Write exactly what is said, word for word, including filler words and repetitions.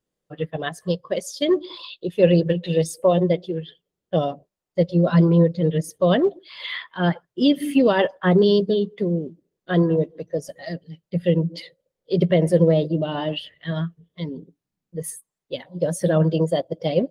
If I'm asking a question, if you're able to respond, that you uh, that you unmute and respond. Uh, if you are unable to unmute because uh, different, it depends on where you are uh, and this, yeah, your surroundings at the time.